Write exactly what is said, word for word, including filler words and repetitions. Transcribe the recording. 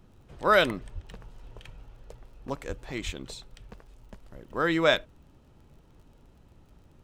We're in. Look at patient. Alright, where are you at?